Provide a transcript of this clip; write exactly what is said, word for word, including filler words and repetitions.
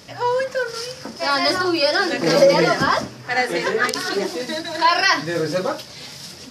¿De dónde estuvieron? ¿De hogar? Para hacer una ¿De reserva?